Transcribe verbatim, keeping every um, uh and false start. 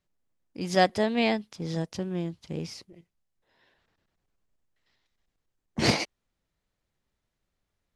Exatamente, exatamente, é isso mesmo.